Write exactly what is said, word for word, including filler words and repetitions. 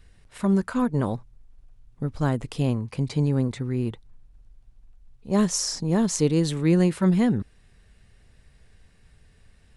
"From the cardinal," replied the king, continuing to read. "Yes, yes, it is really from him."